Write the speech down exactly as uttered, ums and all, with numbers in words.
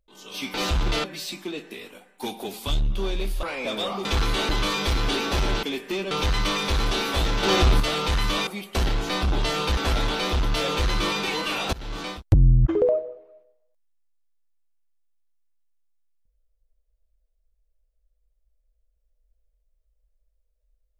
Chiclete da bicicleteira, cocofanto elefante, cavalo bicicleteira, virtuoso.